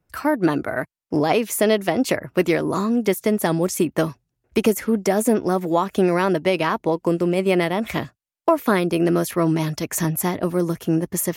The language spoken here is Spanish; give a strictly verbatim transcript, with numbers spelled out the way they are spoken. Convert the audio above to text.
Card member, life's an adventure with your long-distance amorcito. Because who doesn't love walking around the Big Apple con tu media naranja? Or finding the most romantic sunset overlooking the Pacific